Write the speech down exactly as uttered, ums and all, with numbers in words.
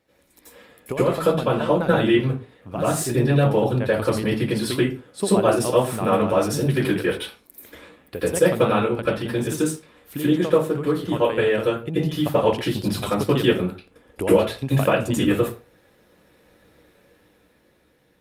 Dort konnte man hautnah erleben, was in den Laboren der Kosmetikindustrie so alles auf Nanobasis entwickelt wird. Der Zweck von Nanopartikeln ist es, Pflegestoffe durch die Hautbarriere in tiefe Hautschichten zu transportieren. Dort entfalten sie ihre